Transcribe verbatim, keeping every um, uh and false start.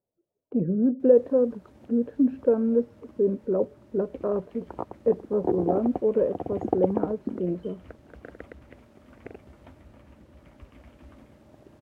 Die Hüllblätter des Blütenstandes sind laubblattartig, etwa so lang oder etwas länger als dieser.